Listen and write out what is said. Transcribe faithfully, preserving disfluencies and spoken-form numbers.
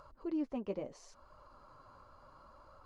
Who do you think it is?